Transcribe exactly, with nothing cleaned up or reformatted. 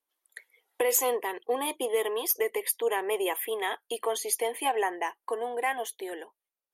Presentan una epidermis de textura media fina y consistencia blanda, con un gran ostiolo.